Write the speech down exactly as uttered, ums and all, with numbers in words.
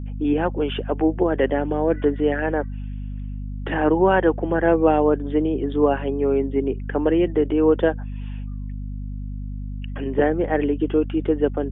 ya kunshi abubuwa da dama wadda zai hana taruwa da kuma rabawar jini zuwa hanyoyin jini, kamar yadda dai wata jami'ar likitoci ta Japan